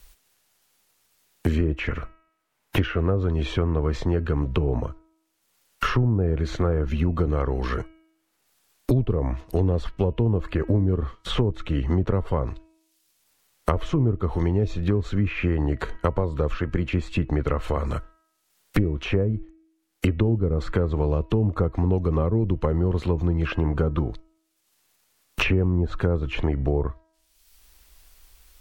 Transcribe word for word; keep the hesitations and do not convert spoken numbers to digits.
Вечер. Тишина занесенного снегом дома. Шумная лесная вьюга наружу. Утром у нас в Платоновке умер Соцкий, Митрофан. А в сумерках у меня сидел священник, опоздавший причастить Митрофана. Пил чай и долго рассказывал о том, как много народу померзло в нынешнем году. Чем не сказочный Бор?